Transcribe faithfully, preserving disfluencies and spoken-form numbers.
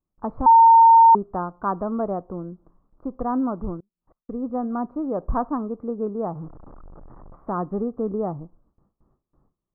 अशा कविता, कादंबऱ्यातून, चित्रांमधून स्त्री जन्माची व्यथा सांगितली गेली आहे, साजरी केली आहे.